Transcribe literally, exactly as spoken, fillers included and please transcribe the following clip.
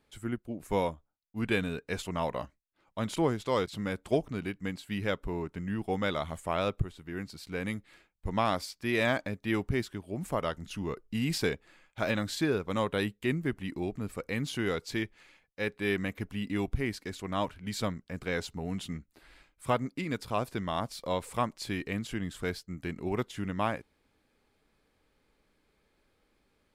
selvfølgelig brug for uddannede astronauter. Og en stor historie, som er druknet lidt, mens vi her på den nye rumalder har fejret Perseverances landing på Mars, det er, at det europæiske rumfartagentur E S A har annonceret, hvornår der igen vil blive åbnet for ansøgere til, at øh, man kan blive europæisk astronaut, ligesom Andreas Mogensen. Fra den enogtredivte marts og frem til ansøgningsfristen den otteogtyvende maj,